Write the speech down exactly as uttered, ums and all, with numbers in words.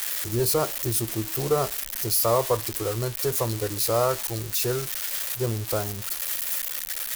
belleza y su cultura estaba particularmente familiarizada con Michel de Montaigne.